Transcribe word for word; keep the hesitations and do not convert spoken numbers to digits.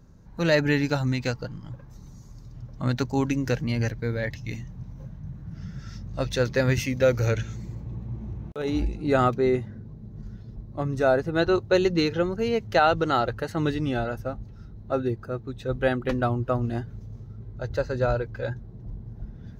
वो लाइब्रेरी का हमें क्या करना, हमें तो कोडिंग करनी है घर पे बैठ के। अब चलते हैं भाई सीधा घर। भाई यहाँ पे हम जा रहे थे, मैं तो पहले देख रहा हूँ कि ये क्या बना रखा है, समझ नहीं आ रहा था। अब देखा, पूछा ब्रैम्पटन डाउनटाउन है, अच्छा सजा रखा है।